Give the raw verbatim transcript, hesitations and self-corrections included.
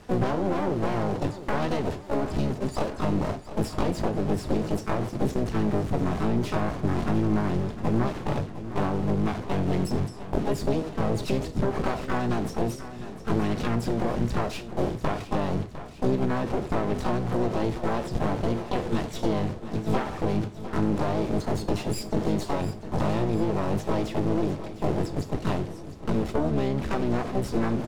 Well, well, well, it's Friday the fourteenth of September. The space weather this week is hard to disentangle from my own chart, my own mind. The macro, well, the macro reasons. But this week, I was due to talk about finances, and my accountant got in touch all that day. Even I booked our return holiday flights for our big trip next year. Exactly, and the day was auspicious to do so. But I only realised later in the week that this was the case. And the full moon coming up this month